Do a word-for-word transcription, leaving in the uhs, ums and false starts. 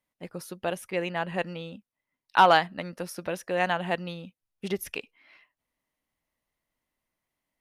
jako super skvělý, nádherný, ale není to super skvělý a nádherný vždycky.